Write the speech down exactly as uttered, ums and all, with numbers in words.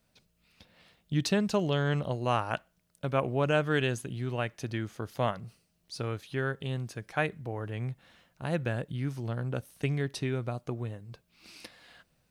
You tend to learn a lot about whatever it is that you like to do for fun. So if you're into kiteboarding, I bet you've learned a thing or two about the wind.